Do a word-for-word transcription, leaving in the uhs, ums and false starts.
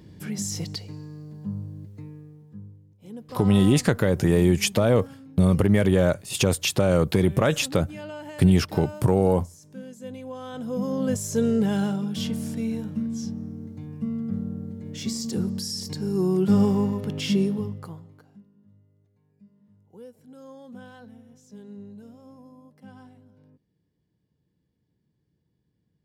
У меня есть какая-то, я ее читаю. Ну, например, я сейчас читаю Терри Пратчетта, книжку про...